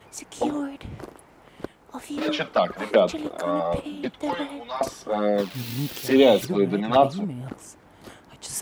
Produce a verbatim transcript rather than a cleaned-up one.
secured of you. Значит так, ребят, биткоин у нас теряет свою доминацию.